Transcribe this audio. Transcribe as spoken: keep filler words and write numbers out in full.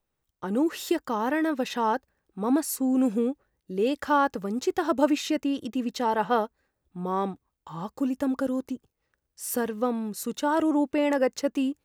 अनूह्यकारणवशात् मम सूनुः लेखात् वञ्चितः भविष्यति इति विचारः माम् आकुलितं करोति। सर्वं सुचारुरूपेण गच्छति।